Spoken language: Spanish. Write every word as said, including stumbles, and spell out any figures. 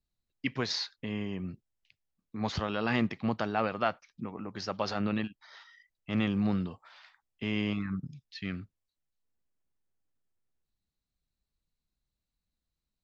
y pues eh, mostrarle a la gente como tal la verdad, lo, lo que está pasando en el, en el mundo. Eh, sí,